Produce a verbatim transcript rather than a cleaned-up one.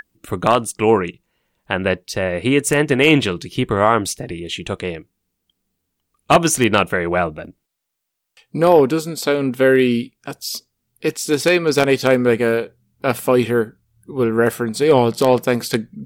for God's glory, and that uh, he had sent an angel to keep her arm steady as she took aim. Obviously not very well, then. No, it doesn't sound very... That's, it's the same as any time like a, a fighter will reference, oh, it's all thanks to